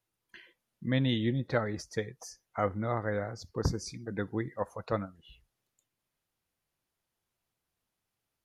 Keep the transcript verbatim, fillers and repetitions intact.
Many unitary states have no areas possessing a degree of autonomy.